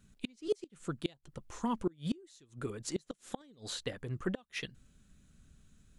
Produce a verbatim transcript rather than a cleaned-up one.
It is easy to forget that the proper use of goods is the final step in production.